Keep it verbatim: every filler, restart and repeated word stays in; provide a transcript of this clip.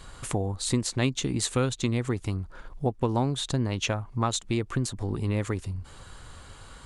For, since nature is first in everything, what belongs to nature must be a principle in everything.